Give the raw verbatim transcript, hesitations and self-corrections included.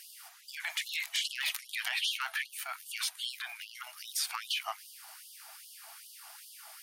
Eventuell spricht die Rechtschreibhilfe fast jeden Leserecht falsch an.